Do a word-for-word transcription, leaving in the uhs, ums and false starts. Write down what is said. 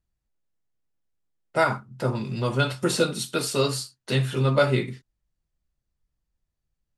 Tá, então noventa por cento das pessoas têm frio na barriga.